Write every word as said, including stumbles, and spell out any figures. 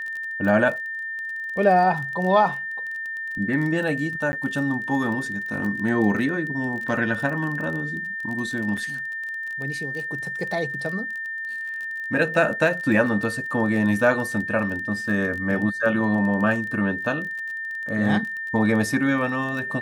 Hola, hola. Hola, ¿cómo va? Bien, bien, aquí estaba escuchando un poco de música. Estaba medio aburrido y como para relajarme un rato así, me puse música. Buenísimo, ¿qué escuchas? ¿Qué estás escuchando? Mira, estaba, estaba estudiando, entonces como que necesitaba concentrarme, entonces me ¿Ya? puse algo como más instrumental, eh, ¿Ya? como que me sirve para no desconcentrarme